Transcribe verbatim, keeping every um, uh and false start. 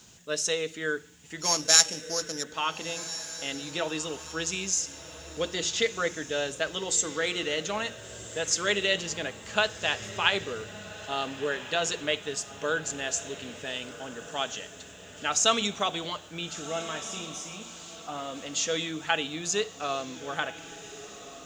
Let's say if you're if you're going back and forth when you're pocketing and you get all these little frizzies, what this chip breaker does, that little serrated edge on it, that serrated edge is going to cut that fiber um, where it doesn't make this bird's nest looking thing on your project. Now some of you probably want me to run my C N C um, and show you how to use it um, or how to